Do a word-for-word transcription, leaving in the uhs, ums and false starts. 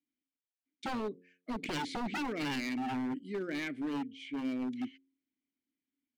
So, okay, so here I am, your, your average uh,